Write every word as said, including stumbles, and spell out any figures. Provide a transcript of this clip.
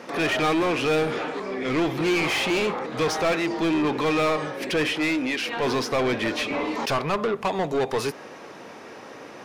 Podkreślano, że równiejsi dostali płyn Lugola wcześniej niż pozostałe dzieci. Czarnobyl pomógł opozycji.